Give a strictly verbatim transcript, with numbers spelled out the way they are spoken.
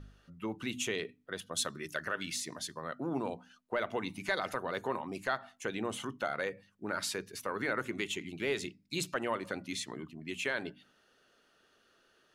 duplice responsabilità gravissima, secondo me. Uno, quella politica, e l'altra quella economica, cioè di non sfruttare un asset straordinario che invece gli inglesi, gli spagnoli tantissimo negli ultimi dieci anni,